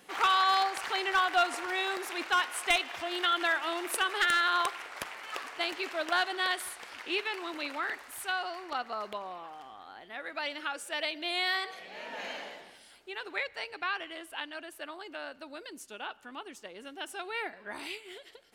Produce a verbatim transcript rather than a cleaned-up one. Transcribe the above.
Calls, cleaning all those rooms we thought stayed clean on their own somehow. Thank you for loving us, even when we weren't so lovable. And everybody in the house said amen. Amen. You know, the weird thing about it is I noticed that only the, the women stood up for Mother's Day. Isn't that so weird, right?